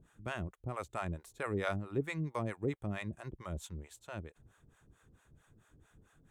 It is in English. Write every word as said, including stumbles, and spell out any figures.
about Palestine and Syria living by rapine and mercenary service.